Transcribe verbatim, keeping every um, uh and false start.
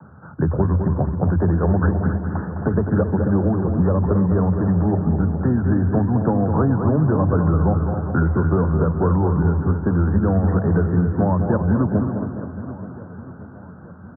Les trois occupants ont été légèrement blessés. Spectaculaire sortie de route hier après-midi à l'entrée du bourg de Thésée, sans doute en raison des rafales de vent. Le chauffeur d'un poids lourd d'une société de vidange et d'assainissement a perdu le contrôle.